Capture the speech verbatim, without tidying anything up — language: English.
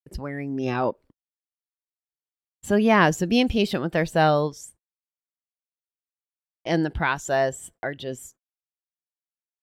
It's wearing me out. So yeah, so being patient with ourselves and the process are just